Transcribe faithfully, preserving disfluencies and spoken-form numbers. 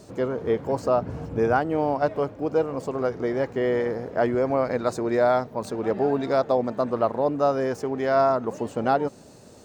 Cualquier eh, cosa de daño a estos scooters, nosotros la, la idea es que ayudemos en la seguridad, con seguridad pública, estamos aumentando la ronda de seguridad, los funcionarios.